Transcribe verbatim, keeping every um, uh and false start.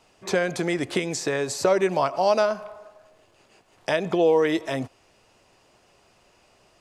Turned to me, the king says, so did my honor and glory and